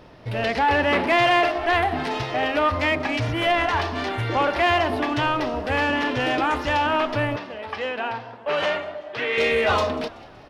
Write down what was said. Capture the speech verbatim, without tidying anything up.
Dejar de quererte es lo que quisiera, porque eres una mujer demasiado pendenciera. Oye, tío.